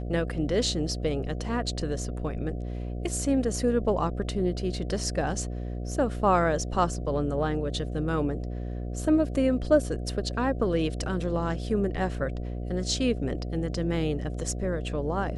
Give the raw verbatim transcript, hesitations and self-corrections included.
No conditions being attached to this appointment, it seemed a suitable opportunity to discuss, so far as possible in the language of the moment, some of the implicits which I believe to underlie human effort and achievement in the domain of the spiritual life.